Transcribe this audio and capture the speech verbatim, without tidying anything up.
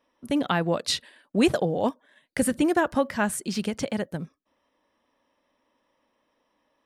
thing I watch with awe, because the thing about podcasts is you get to edit them.